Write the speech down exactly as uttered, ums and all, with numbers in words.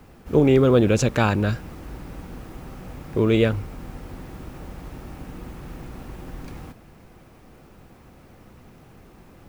ลูกนี้มันวันหยุดราชการนะรู้หรือยัง